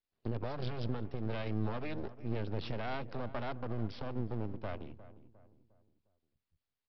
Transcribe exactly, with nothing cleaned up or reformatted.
Llavors es mantindrà immòbil i es deixarà aclaparar per un son voluntari.